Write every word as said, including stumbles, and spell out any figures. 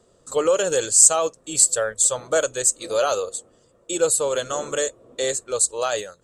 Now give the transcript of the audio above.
Los colores del Southeastern son verdes y dorados, y los sobrenombre es los Lions.